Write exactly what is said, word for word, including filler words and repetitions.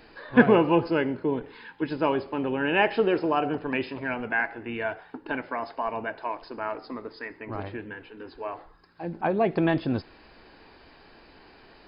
right. Volkswagen coolant, which is always fun to learn. And actually, there's a lot of information here on the back of the uh, Pentafrost bottle that talks about some of the same things right. that you had mentioned as well. I'd, I'd like to mention this.